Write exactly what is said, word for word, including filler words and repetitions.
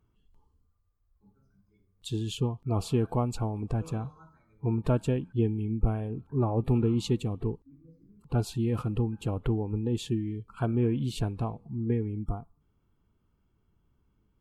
只是说老师也观察我们大家，我们大家也明白劳动的一些角度，但是也有很多角度我们类似于还没有意想到，没有明白。